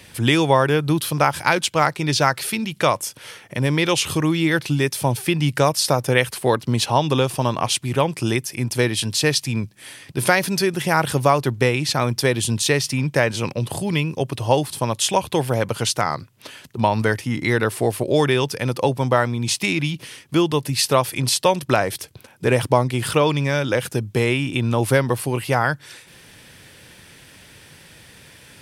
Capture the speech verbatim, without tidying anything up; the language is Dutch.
Leeuwarden doet vandaag uitspraak in de zaak Vindicat. Een inmiddels gerouilleerd lid van Vindicat staat terecht voor het mishandelen van een aspirant-lid in tweeduizend zestien. De vijfentwintigjarige Wouter B. zou in tweeduizend zestien tijdens een ontgroening op het hoofd van het slachtoffer hebben gestaan. De man werd hier eerder voor veroordeeld en het Openbaar Ministerie wil dat die straf in stand blijft. De rechtbank in Groningen legde B. in november vorig jaar